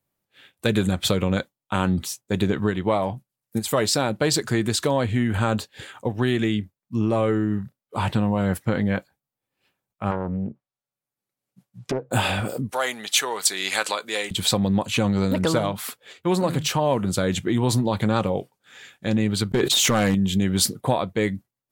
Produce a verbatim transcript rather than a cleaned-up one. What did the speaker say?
They did an episode on it, and they did it really well. It's very sad. Basically, this guy who had a really low, I don't know way of putting it, um, brain maturity. He had like the age of someone much younger than like himself. He wasn't like a child in his age, but he wasn't like an adult. And he was a bit strange, and he was quite a big